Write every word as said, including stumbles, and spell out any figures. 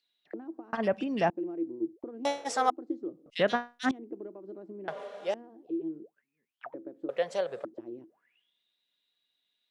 "Kenapa Anda pindah ke lima ribu?" Pertanyaannya sama persis loh. Saya tanya ke beberapa peserta seminar, "Ya, ingin ada Pepsodent saya lebih percaya."